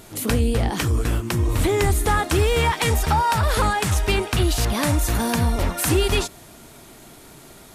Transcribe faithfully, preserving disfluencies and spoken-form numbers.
Früher flüster dir ins Ohr, heute bin ich ganz Frau. Zieh dich